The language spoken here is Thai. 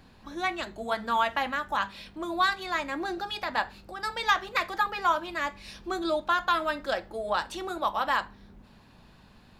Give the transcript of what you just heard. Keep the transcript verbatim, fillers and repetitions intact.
เพื่อนอย่างกูน้อยไปมากกว่ามึงว่างทีไรนะมึงก็มีแต่แบบกูต้องไปรับพี่นัทกูต้องไปรอพี่นัทมึงรู้ป่ะตอนวันเกิดกูอะที่มึงบอกว่าแบบ